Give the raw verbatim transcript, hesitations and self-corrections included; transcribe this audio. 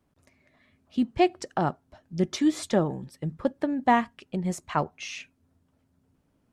He picked up the two stones and put them back in his pouch.